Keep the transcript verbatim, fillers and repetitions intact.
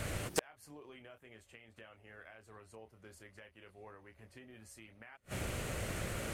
Absolutely nothing has changed down here as a result of this executive order. We continue to see massive